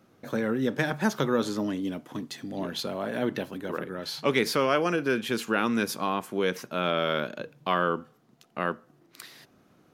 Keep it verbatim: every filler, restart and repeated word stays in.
Or, yeah, Pascal Gross is only, you know, zero point two more, so I, I would definitely go right. for Gross. Okay, so I wanted to just round this off with uh, our our